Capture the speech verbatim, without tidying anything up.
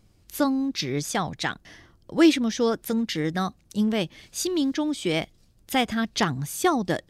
曾植校长。为什么说曾植呢？因为新民中学在他长校的